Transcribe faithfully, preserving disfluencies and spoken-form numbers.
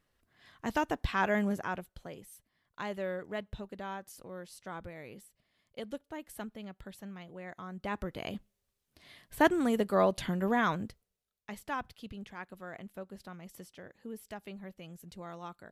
I thought the pattern was out of place, either red polka dots or strawberries. It looked like something a person might wear on Dapper Day. Suddenly, the girl turned around. I stopped keeping track of her and focused on my sister, who was stuffing her things into our locker.